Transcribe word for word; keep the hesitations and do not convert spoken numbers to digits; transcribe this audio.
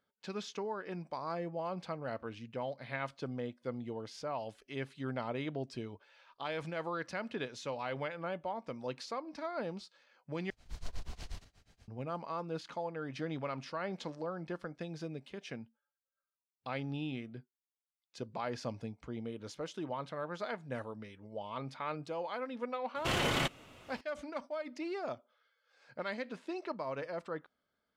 to the store and buy wonton wrappers. You don't have to make them yourself if you're not able to. I have never attempted it, so I went and I bought them. Like sometimes when you're when I'm on this culinary journey, when I'm trying to learn different things in the kitchen, I need to buy something pre-made, especially wonton wrappers. I've never made wonton dough. I don't even know how. I have no idea. And I had to think about it after I